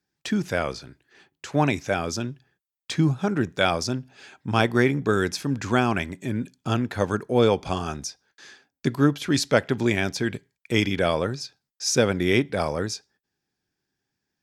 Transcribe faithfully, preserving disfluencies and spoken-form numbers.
two thousand, twenty thousand, two hundred thousand migrating birds from drowning in uncovered oil ponds. The groups respectively answered eighty dollars, seventy-eight dollars,